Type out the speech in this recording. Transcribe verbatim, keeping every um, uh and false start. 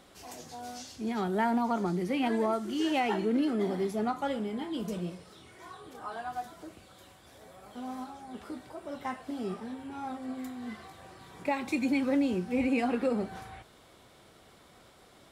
यहाँ हल्ला नगर भन्दैछ यहाँ उ अघि या हिरो नि हुनु खोज्दैछ नक्कली हुँदैन नि फेरि हल्ला नगर खुब कपाल काट्ने काटिदिने पनि फेरि अर्को